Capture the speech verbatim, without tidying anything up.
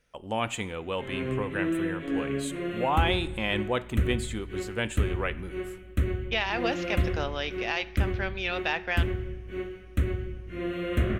launching a well-being program for your employees. Why and what convinced you it was eventually the right move? Yeah, I was skeptical. Like, I'd come from, you know, a background